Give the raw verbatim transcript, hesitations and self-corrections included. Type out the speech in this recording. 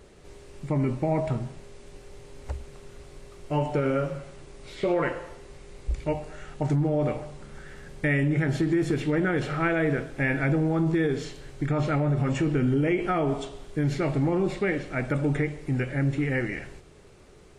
from the bottom of the solid of, of the model. And you can see this is right now it's highlighted, and I don't want this because I want to control the layout instead of the model space. I double click in the empty area.